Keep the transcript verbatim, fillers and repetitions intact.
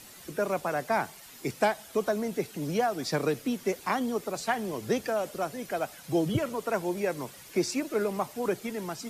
Terra para acá. Está totalmente estudiado y se repite año tras año, década tras década, gobierno tras gobierno, que siempre los más pobres tienen más hijos.